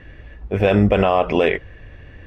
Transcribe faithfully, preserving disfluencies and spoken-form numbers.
Vembanad Lake.